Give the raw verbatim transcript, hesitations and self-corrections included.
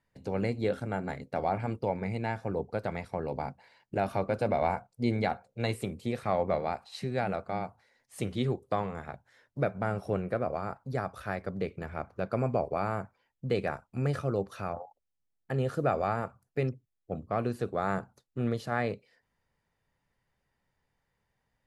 ตัวเลขเยอะขนาดไหนแต่ว่าทำตัวไม่ให้น่าเคารพก็จะไม่เคารพอะแล้วเขาก็จะแบบว่ายืนหยัดในสิ่งที่เขาแบบว่าเชื่อแล้วก็สิ่งที่ถูกต้องอะครับแบบบางคนก็แบบว่าหยาบคายกับเด็กนะครับแล้วก็มาบอกว่าเด็กอะไม่เคารพเขาอันนี้คือแบบว่าเป็นผมก็รู้สึกว่ามันไม่ใช่